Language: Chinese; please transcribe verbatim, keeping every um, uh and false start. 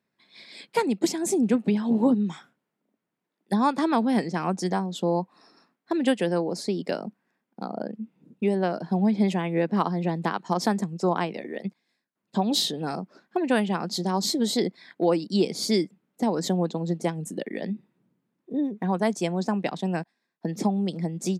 干你不相信你就不要问嘛。然后他们会很想要知道说，他们就觉得我是一个呃约了很会很喜欢约炮、很喜欢打炮、擅长做爱的人。同时呢，他们就很想要知道是不是我也是在我的生活中是这样子的人。嗯，然后我在节目上表现的很聪明、很机